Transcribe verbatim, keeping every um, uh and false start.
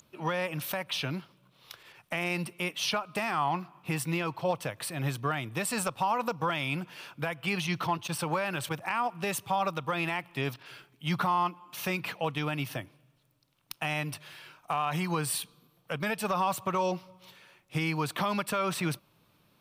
rare infection, and it shut down his neocortex in his brain. This is the part of the brain that gives you conscious awareness. Without this part of the brain active, you can't think or do anything. And uh, he was admitted to the hospital. He was comatose. He was